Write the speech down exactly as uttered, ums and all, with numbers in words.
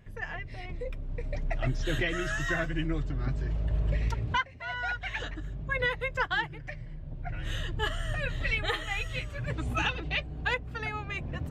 I think. I'm still getting used to driving in automatic. We nearly died. Hopefully we'll make it to the summit. Hopefully we'll make it to